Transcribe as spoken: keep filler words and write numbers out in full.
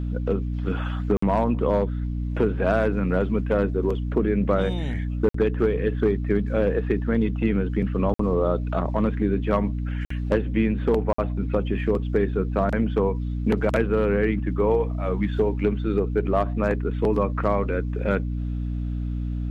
uh, the, the amount of pizzazz and razzmatazz that was put in by mm. the Betway S A twenty team has been phenomenal. Uh, uh, honestly, the jump has been so vast in such a short space of time. So, you know, guys are ready to go. Uh, we saw glimpses of it last night, a sold-out crowd at, at